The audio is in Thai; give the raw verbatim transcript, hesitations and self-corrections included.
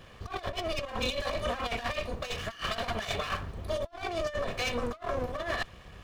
ถ้ามันไม่มีวันนี้แต่ให้กูทำไงจะให้กูไปหามาจากไหนวะกูก็ไม่มีเงินเหมือนแกมึงก็รู้ว่า